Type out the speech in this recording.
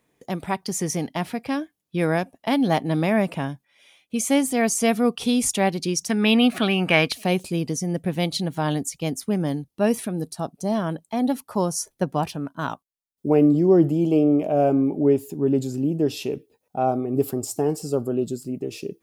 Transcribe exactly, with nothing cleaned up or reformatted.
and practices in Africa, Europe, and Latin America. He says there are several key strategies to meaningfully engage faith leaders in the prevention of violence against women, both from the top down and, of course, the bottom up. When you are dealing um, with religious leadership um, and different stances of religious leadership,